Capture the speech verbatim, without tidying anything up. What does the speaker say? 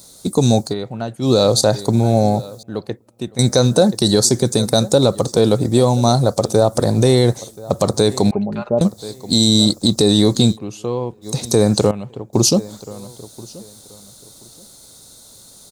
y como que es una ayuda, o sea, es como lo que te, te encanta, que yo sé que te encanta, la parte de los idiomas, la parte de aprender, la parte de comunicar, y, y te digo que incluso este, dentro de nuestro curso,